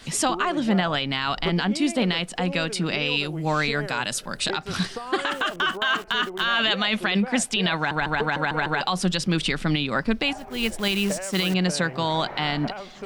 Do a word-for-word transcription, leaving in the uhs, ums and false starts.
So I live in L A now, and on Tuesday nights, I go to a warrior goddess workshop that my friend Christina ra- ra- ra- ra- ra- ra- also just moved here from New York. But basically, it's ladies sitting in a circle and